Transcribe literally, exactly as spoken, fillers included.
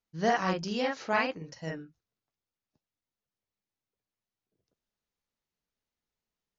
The idea frightened him.